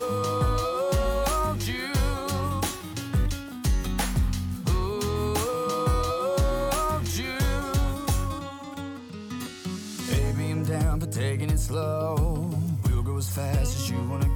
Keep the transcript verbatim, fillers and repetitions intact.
hold you, hold you. Baby, I'm down for taking it slow. We'll go as fast as you wanna